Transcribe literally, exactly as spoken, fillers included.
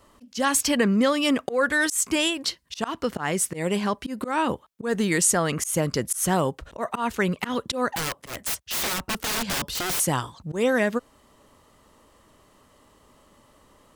Just hit a million orders stage? Shopify's there to help you grow. Whether you're selling scented soap or offering outdoor outfits, Shopify helps you sell wherever.